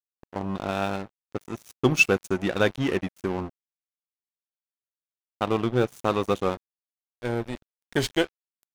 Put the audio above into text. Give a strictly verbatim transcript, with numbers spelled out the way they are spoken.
Von, äh, das ist Dummschwätze, die Allergie-Edition. Hallo Lukas, hallo Sascha. Äh, die,